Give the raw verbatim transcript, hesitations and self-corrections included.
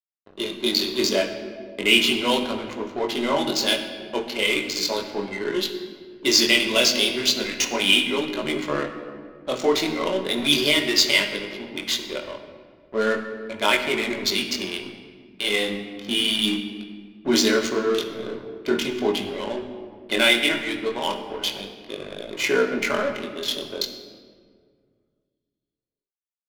Is, is that an eighteen-year-old coming for a fourteen-year-old? Is that okay? Is this only four years? Is it any less dangerous than a twenty-eight-year-old coming for a fourteen-year-old? And we had this happen a few weeks ago, where a guy came in who was eighteen, and he was there for a thirteen, fourteen-year-old, and I interviewed the law enforcement uh, sheriff in charge of this. Of this.